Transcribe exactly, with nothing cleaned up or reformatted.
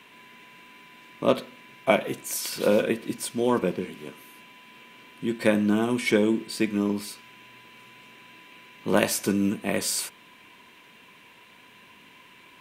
But uh, it's, uh, it, it's more better here. You can now show signals less than S.